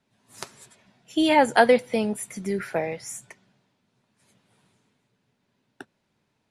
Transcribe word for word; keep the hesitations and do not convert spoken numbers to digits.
He has other things to do first.